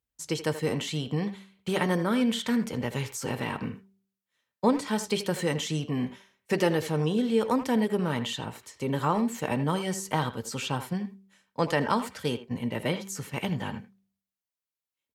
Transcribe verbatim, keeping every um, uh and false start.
dich dafür entschieden, dir einen neuen Stand in der Welt zu erwerben. Und hast dich dafür entschieden, für deine Familie und deine Gemeinschaft den Raum für ein neues Erbe zu schaffen und dein Auftreten in der Welt zu verändern.